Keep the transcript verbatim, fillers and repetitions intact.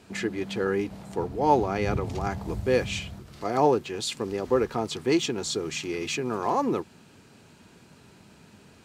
tributary for walleye out of Lac La Biche. Biologists from the Alberta Conservation Association are on the